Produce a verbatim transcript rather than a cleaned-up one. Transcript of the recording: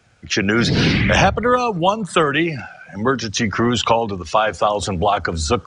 News. It happened around one thirty. Emergency crews called to the five thousand block of Zuck